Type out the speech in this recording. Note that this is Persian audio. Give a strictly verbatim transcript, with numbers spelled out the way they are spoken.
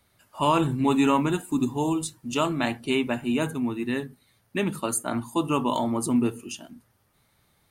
حال مدیرعامل فودهولز جان مکی و هیئت مدیره نمی‌خواستند خود را به آمازون بفروشند.